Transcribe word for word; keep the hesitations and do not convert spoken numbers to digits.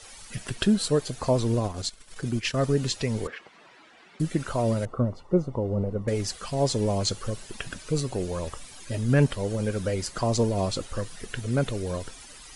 If the two sorts of causal laws could be sharply distinguished, we could call an occurrence physical when it obeys causal laws appropriate to the physical world, and mental when it obeys causal laws appropriate to the mental world.